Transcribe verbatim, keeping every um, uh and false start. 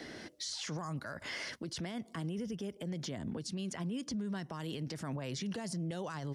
stronger, which meant I needed to get in the gym, which means I needed to move my body in different ways. You guys know I